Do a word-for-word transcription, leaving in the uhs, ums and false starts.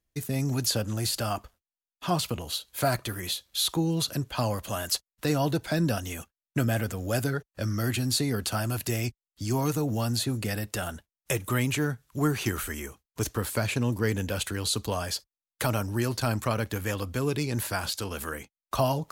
everything would suddenly stop. Hospitals, factories, schools, and power plants, they all depend on you. No matter the weather, emergency, or time of day, you're the ones who get it done. At Grainger, we're here for you with professional-grade industrial supplies. Count on real-time product availability and fast delivery. Call,